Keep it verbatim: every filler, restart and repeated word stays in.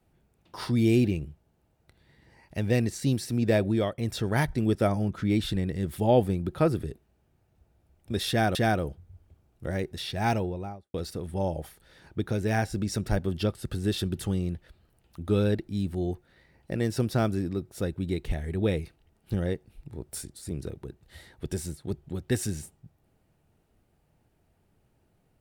creating. And then it seems to me that we are interacting with our own creation and evolving because of it. The shadow, shadow, right? The shadow allows us to evolve because there has to be some type of juxtaposition between good, evil, and then sometimes it looks like we get carried away, right? Well, it seems like what, what this is, what, what this is